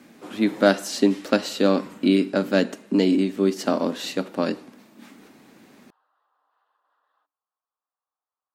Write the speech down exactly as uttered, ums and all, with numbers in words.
Rhywbeth sy'n plesio i yfed neu i fwyta o'r siopau.